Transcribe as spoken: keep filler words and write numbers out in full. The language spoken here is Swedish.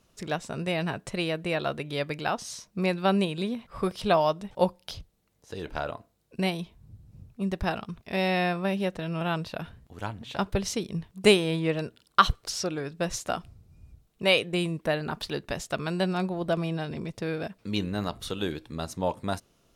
till glassen. Det är den här tredelade G B-glass med vanilj, choklad och... Säger du päron? Nej, inte päron. Eh, vad heter den orangea? Orangea? Apelsin. Det är ju den absolut bästa. Nej, det är inte den absolut bästa, men den har goda minnen i mitt huvud. Minnen absolut, men smakmässigt.